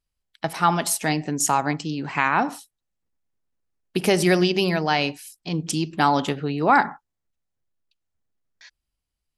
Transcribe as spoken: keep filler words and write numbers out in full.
of how much strength and sovereignty you have, because you're leading your life in deep knowledge of who you are.